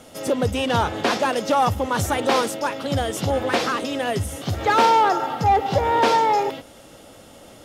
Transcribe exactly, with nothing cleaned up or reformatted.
To Medina, I got a jar for my Saigon spot cleaners, smooth like hyenas. John, they're stealing!